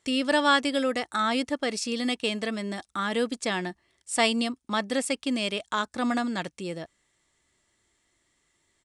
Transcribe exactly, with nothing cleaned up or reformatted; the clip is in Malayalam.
തീവ്രവാദികളുടെ ആയുധ പരിശീലന കേന്ദ്രമെന്ന് ആരോപിച്ചാണ് സൈന്യം മദ്രസയ്ക്ക് നേരെ ആക്രമണം നടത്തിയത്